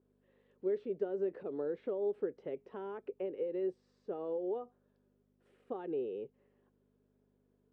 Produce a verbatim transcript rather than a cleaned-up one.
where she does a commercial for TikTok, and it is so funny.